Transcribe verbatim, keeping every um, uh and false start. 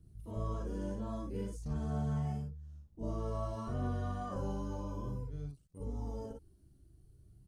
For the longest time. Whoa.